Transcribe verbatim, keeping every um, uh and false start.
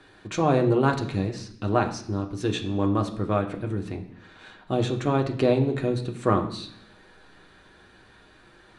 Try in the latter case, alas, in our position one must provide for everything. I shall try to gain the coast of France.